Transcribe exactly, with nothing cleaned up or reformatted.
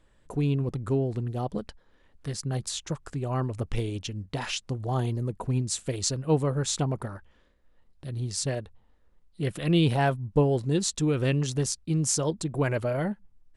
Queen with a golden goblet. This knight struck the arm of the page and dashed the wine in the queen's face and over her stomacher. Then he said, If any have boldness to avenge this insult to Guinevere,